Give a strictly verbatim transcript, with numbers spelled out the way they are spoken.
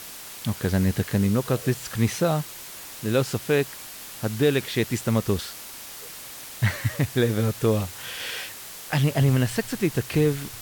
אוקיי, אז אני אתקן, אם לא כרטיס כניסה, ללא ספק, הדלק שהטיס את המטוס. לעבר התואר. אני, אני מנסה קצת להתעכב